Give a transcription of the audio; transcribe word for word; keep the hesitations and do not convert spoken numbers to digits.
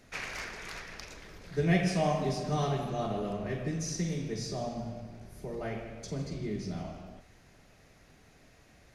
The next song is God and God Alone. I've been singing this song for like twenty years now.